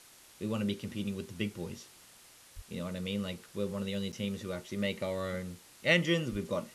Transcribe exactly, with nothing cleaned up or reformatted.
We want to be competing with the big boys. You know what I mean? Like, we're one of the only teams who actually make our own engines. We've got